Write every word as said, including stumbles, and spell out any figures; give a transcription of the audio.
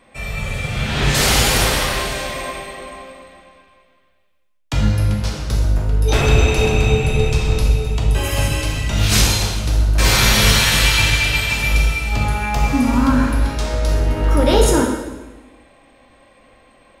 これ以上